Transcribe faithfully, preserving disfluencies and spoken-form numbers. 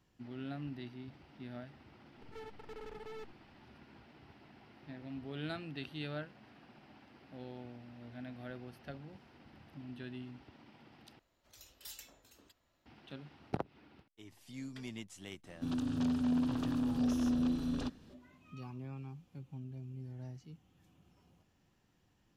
বললাম দেখি কি হয়, এরকম বললাম দেখি এবার। ও এখানে ঘরে বসে থাকবো যদি, চলো। A few minutes later জানিও না ফোনটা এমনি ধরে আছি।